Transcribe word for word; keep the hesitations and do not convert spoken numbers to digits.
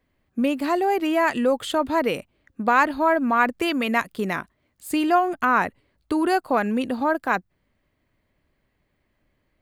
ᱢᱮᱜᱷᱟᱞᱚᱭ ᱨᱮᱭᱟᱜ ᱞᱳᱠᱥᱚᱵᱷᱟ ᱨᱮ ᱵᱟᱨ ᱦᱚᱲ ᱢᱟᱬᱛᱮ ᱢᱮᱱᱟᱜ ᱠᱤᱱᱟ, ᱥᱤᱞᱚᱝ ᱟᱨ ᱛᱩᱨᱟᱹ ᱠᱷᱚᱱ ᱢᱤᱫᱦᱚᱲ ᱠᱟᱛᱮ ᱾